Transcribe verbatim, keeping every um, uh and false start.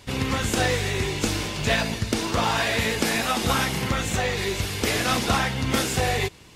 Mercedes, death rides in a black Mercedes, in a black Mercedes.